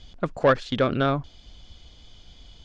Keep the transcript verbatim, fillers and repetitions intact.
Of course you don't know.